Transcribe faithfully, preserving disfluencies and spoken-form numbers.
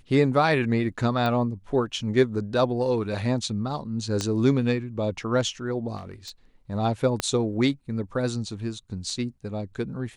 He invited me to come out on the porch and give the double O to handsome mountains as illuminated by terrestrial bodies, and I felt so weak in the presence of his conceit that I couldn't refuse.